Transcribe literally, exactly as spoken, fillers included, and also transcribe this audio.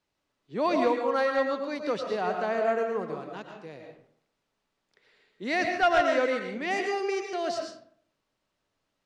良い行いの報いとして与えられるのではなくて、イエス様により恵みとし